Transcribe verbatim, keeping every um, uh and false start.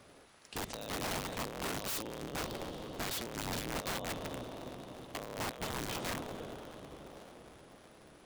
كتاب رسول رسول الله